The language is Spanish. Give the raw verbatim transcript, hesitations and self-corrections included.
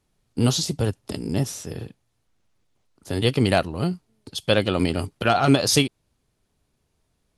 No sé si pertenece. Tendría que mirarlo, ¿eh? Espera que lo miro. Pero hazme- sí,